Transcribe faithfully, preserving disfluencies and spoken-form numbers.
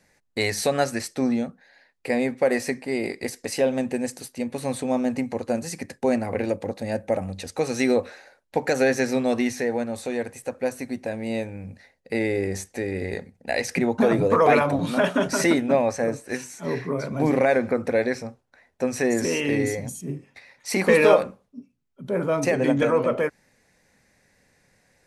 eh, zonas de estudio que a mí me parece que especialmente en estos tiempos son sumamente importantes y que te pueden abrir la oportunidad para muchas cosas. Digo, pocas veces uno dice, bueno, soy artista plástico y también eh, este, ah, escribo código de Programo. Python, ¿no? Sí, no, o sea, es, es, Hago es muy programación. raro encontrar eso. Entonces, Sí, sí, eh, sí. sí, Pero, justo, perdón sí, que te adelante, interrumpa, adelante.